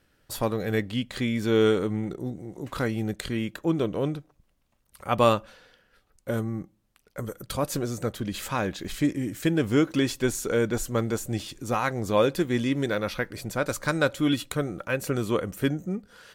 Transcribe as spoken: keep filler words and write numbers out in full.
Herausforderungen, Energiekrise, ähm, Ukraine-Krieg und, und, und. Aber ähm, trotzdem ist es natürlich falsch. Ich, ich finde wirklich, dass, dass man das nicht sagen sollte. Wir leben in einer schrecklichen Zeit. Das kann natürlich, können Einzelne so empfinden.